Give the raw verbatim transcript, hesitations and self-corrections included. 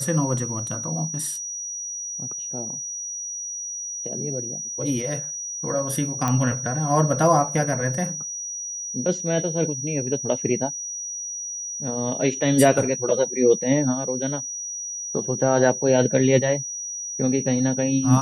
से नौ बजे पहुंच जाता हूँ ऑफिस। अच्छा, चलिए बढ़िया। वही है, थोड़ा उसी को काम को निपटा रहे हैं। और बताओ आप क्या कर रहे थे? बस मैं तो सर कुछ नहीं, अभी तो थोड़ा फ्री था। अ, इस टाइम जा अच्छा। करके थोड़ा सा फ्री होते हैं हाँ रोजाना। तो सोचा आज आपको याद कर लिया जाए, क्योंकि कहीं ना कहीं हाँ